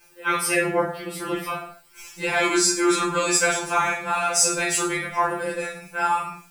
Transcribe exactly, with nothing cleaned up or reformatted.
I would say the barbecue was really fun. Yeah, it was it was a really special time. Uh, so thanks for being a part of it, and um,